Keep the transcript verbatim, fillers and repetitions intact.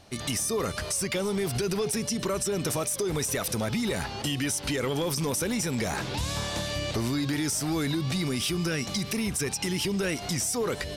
и сорок, сэкономив до двадцати процентов от стоимости автомобиля и без первого взноса лизинга. Выбери свой любимый Hyundai и тридцать или Hyundai и сорок